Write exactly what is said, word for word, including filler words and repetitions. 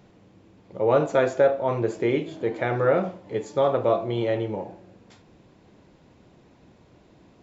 Once I step on the stage, the camera, it's not about me anymore.